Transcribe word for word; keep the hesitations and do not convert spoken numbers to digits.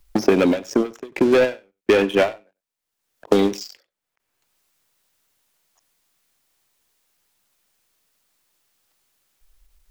Não sei, ainda mais se você quiser viajar, né, com isso.